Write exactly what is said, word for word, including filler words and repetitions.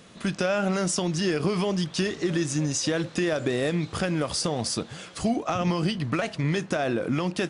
Plus tard, l'incendie est revendiqué et les initiales T A B M prennent leur sens. True Armoric Black Metal. L'enquête